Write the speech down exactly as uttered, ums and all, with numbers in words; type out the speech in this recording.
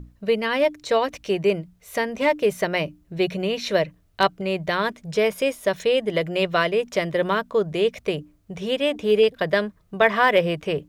विनायक चौथ के दिन, संध्या के समय, विघ्नेश्वर, अपने दांत जैसे सफ़ेद लगने वाले चंद्रमा को देखते, धीरे धीरे कदम बढ़ा रहे थे.